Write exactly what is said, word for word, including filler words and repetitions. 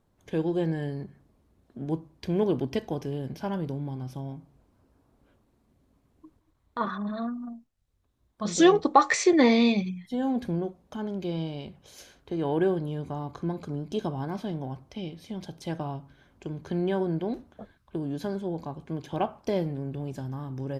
결국에는 못, 등록을 못 했거든. 사람이 너무 많아서. 아, 어, 근데 수영도 빡시네. 수영 등록하는 게 되게 어려운 이유가 그만큼 인기가 많아서인 것 같아. 수영 자체가 좀 근력 운동? 그리고 유산소가 좀 결합된 운동이잖아, 물에